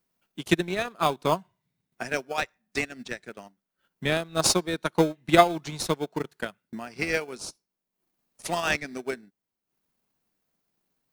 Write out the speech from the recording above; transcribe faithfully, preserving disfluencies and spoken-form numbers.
I kiedy mijałem auto, I had a white denim jacket on. Miałem na sobie taką białą jeansową kurtkę. My hair was flying in the wind.